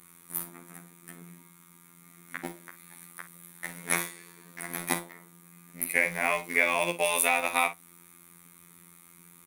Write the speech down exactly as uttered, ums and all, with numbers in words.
Okay, now we got all the balls out of the hop.